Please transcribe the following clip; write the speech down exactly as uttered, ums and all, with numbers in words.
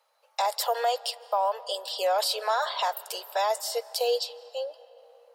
Atomic bombs in Hiroshima have devastating